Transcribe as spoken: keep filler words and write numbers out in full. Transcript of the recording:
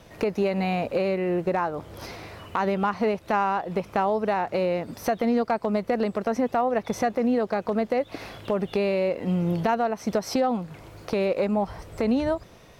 que tiene el grado. Además de esta, de esta obra, eh, se ha tenido que acometer, la importancia de esta obra es que se ha tenido que acometer porque, dado a la situación que hemos tenido,